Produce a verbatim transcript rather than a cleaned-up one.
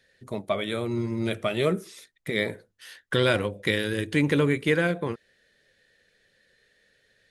con pabellón español, que claro, que trinque lo que quiera con